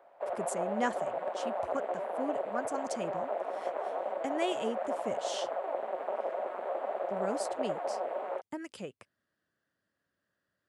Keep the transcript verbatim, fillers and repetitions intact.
He could say nothing. She put the food at once on the table, and they ate the fish, the roast meat, and the cake.